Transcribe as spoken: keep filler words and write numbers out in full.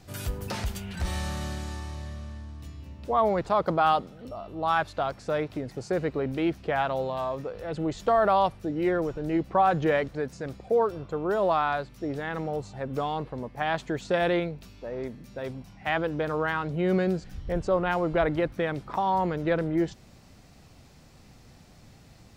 Well, when we talk about uh, livestock safety and specifically beef cattle, uh, as we start off the year with a new project, it's important to realize these animals have gone from a pasture setting, they, they haven't been around humans, and so now we've got to get them calm and get them used to